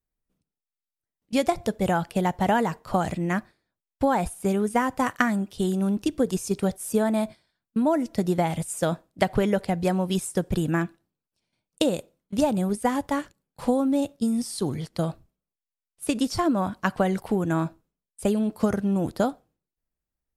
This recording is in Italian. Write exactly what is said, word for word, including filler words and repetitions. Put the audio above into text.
Vi ho detto però che la parola corna può essere usata anche in un tipo di situazione molto diverso da quello che abbiamo visto prima e viene usata come insulto. Se diciamo a qualcuno sei un cornuto,